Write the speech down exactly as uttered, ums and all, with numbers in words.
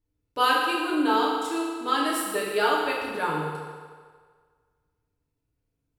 پارکہِ ہُنٛد ناو چھُ مانس دٔریاو پٮ۪ٹھٕ درٛامُت۔